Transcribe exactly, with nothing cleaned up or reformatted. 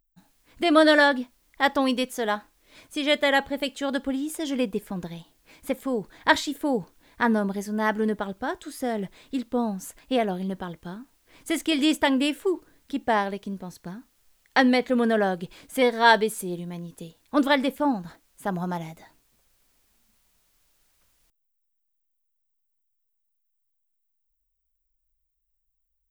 Des monologues. A-t-on idée de cela? Si j'étais à la préfecture de police, je les défendrais. C'est faux, archi faux. Un homme raisonnable ne parle pas tout seul. Il pense, et alors il ne parle pas. C'est ce qu'il distingue des fous, qui parlent et qui ne pensent pas. Admettre le monologue, c'est rabaisser l'humanité. On devrait le défendre. Ça me rend malade.